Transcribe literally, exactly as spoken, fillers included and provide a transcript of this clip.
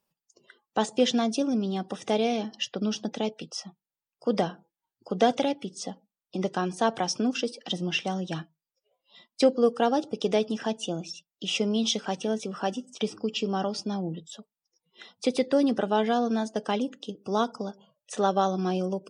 Поспешно одела меня, повторяя, что нужно торопиться. Куда? Куда торопиться? И до конца, проснувшись, размышлял я. Теплую кровать покидать не хотелось, еще меньше хотелось выходить в трескучий мороз на улицу. Тетя Тоня провожала нас до калитки, плакала, целовала мои лоб